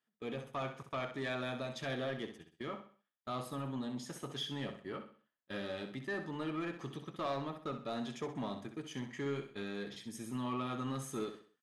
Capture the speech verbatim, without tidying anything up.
Böyle farklı farklı yerlerden çaylar getiriyor. Daha sonra bunların işte satışını yapıyor. Ee, bir de bunları böyle kutu kutu almak da bence çok mantıklı. Çünkü e, şimdi sizin oralarda nasıl